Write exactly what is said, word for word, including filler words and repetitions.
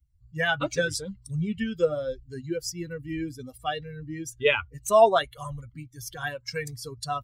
Yeah, because when you do the, the U F C interviews and the fight interviews, yeah, it's all like, oh, I'm going to beat this guy up, training so tough.